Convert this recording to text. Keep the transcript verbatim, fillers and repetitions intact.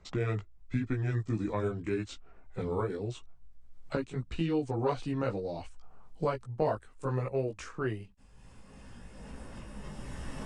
stand peeping in through the iron gates and rails, I can peel the rusty metal off, like bark from an old tree.